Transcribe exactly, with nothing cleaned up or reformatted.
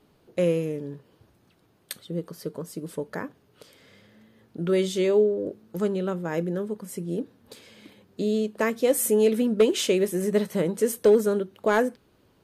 É, deixa eu ver se eu consigo focar. Do Egeu Vanilla Vibe, não vou conseguir. E tá aqui assim, ele vem bem cheio, esses hidratantes. Tô usando quase